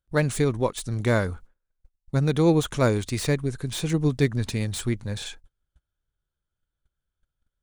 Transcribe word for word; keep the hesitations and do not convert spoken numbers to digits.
Renfield watched them go. When the door was closed, he said with considerable dignity and sweetness,